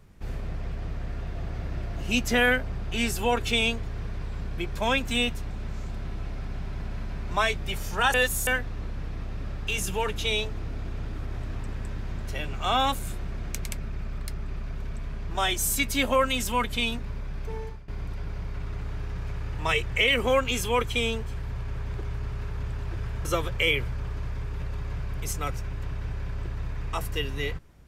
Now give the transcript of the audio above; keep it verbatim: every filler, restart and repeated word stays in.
Heater is working. We pointed. My diffraster is working. Turn off. My city horn is working. My air horn is working. Because of air. It's not after the